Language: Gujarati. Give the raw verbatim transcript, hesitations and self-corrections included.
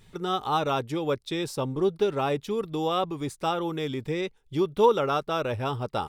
ના આ રાજ્યો વચ્ચે સમૃદ્ધ રાયચુર દોઆબ વિસ્તારોને લીધે યુદ્ધો લડાતા રહ્યાં હતાં.